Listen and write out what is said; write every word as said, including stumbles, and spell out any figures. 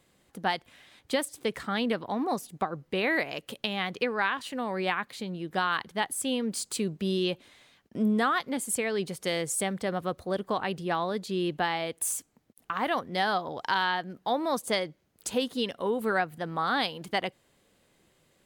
But just the kind of almost barbaric and irrational reaction you got, that seemed to be not necessarily just a symptom of a political ideology, but I don't know, um, almost a taking over of the mind that a